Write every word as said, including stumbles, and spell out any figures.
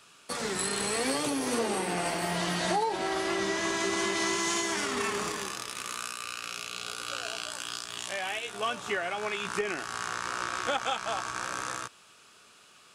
Hey, I ate lunch here. I don't want to eat dinner.